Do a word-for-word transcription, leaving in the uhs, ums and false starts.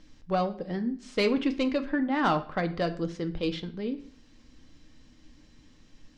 "Well, then, say what you think of her now," cried Douglas impatiently.